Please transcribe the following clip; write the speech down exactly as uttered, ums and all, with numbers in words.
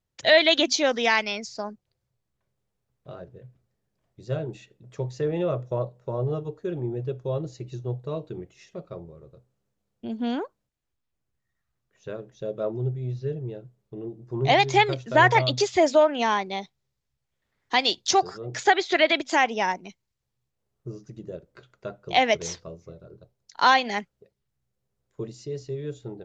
Öyle geçiyordu yani en son. Vay be. Güzelmiş. Çok seveni var. Puan, puanına bakıyorum. IMD puanı sekiz nokta altı. Müthiş rakam bu arada. Hı hı. Güzel güzel. Ben bunu bir izlerim ya. Bunun, bunun Evet, gibi hem birkaç tane zaten daha iki sezon yani. Hani çok sezon kısa bir sürede biter yani. hızlı gider. kırk dakikalıktır en Evet, fazla herhalde. aynen. Polisiye seviyorsun